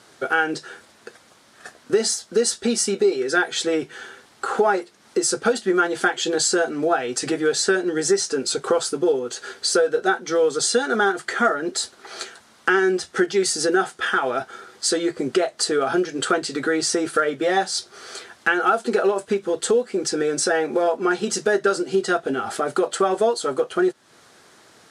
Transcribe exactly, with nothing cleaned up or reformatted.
And this this P C B is actually quite, it's supposed to be manufactured in a certain way to give you a certain resistance across the board, so that that draws a certain amount of current and produces enough power so you can get to one hundred twenty degrees C for A B S. And I often get a lot of people talking to me and saying, well, my heated bed doesn't heat up enough. I've got twelve volts or I've got twenty.